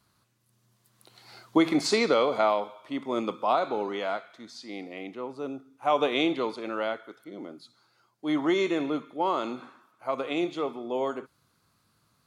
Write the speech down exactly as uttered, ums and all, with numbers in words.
We can see, though, how people in the Bible react to seeing angels and how the angels interact with humans. We read in Luke one how the angel of the Lord